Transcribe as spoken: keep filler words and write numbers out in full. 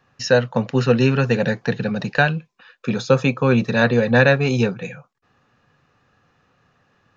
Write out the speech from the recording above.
Izar compuso libros de carácter gramatical, filosófico y literario en árabe y hebreo.